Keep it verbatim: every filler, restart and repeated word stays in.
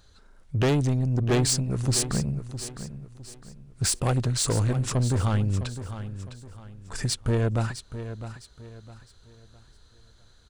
Bathing in the basin of the spring, the spider saw him from behind, with his bare back.